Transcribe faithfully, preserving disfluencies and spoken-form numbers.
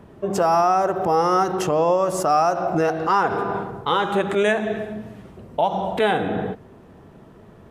चार पांच छ सात ने आठ आठ एटले ऑक्टेन